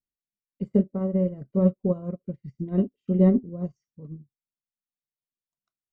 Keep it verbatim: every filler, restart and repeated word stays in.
Es el padre del actual jugador profesional Julian Washburn.